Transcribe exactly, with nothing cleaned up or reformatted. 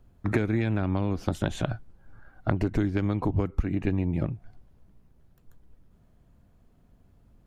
Gyrru yn aml wythnos nesaf, ond dydw i ddim yn gwybod pryd yn union.